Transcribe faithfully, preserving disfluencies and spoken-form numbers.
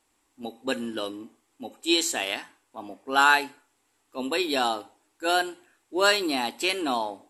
một bình luận, một chia sẻ và một like. Còn bây giờ, kênh Quê Nhà Channel